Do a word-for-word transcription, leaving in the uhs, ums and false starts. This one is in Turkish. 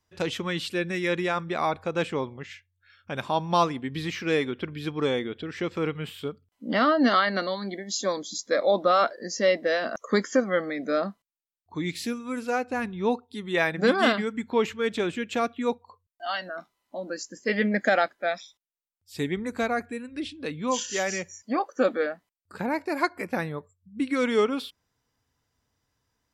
taşıma işlerine yarayan bir arkadaş olmuş. Hani hammal gibi bizi şuraya götür, bizi buraya götür. Şoförümüzsün. Yani aynen onun gibi bir şey olmuş işte. O da şeyde Quicksilver mıydı? Quicksilver zaten yok gibi yani. Değil bir mi? Geliyor bir koşmaya çalışıyor, çat yok. Aynen. O da işte sevimli karakter. Sevimli karakterin dışında yok yani. Yok tabii. Karakter hakikaten yok. Bir görüyoruz.